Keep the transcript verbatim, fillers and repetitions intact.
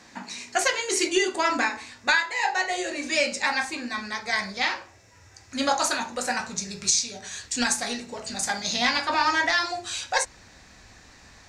Sasa mimi sijui kwamba baadaye baada hiyo revenge ana feel namna gani ya? Ni makosa makubwa sana kujilipishia. Tunastahili kuwa tunasameheana kama wanadamu. Basi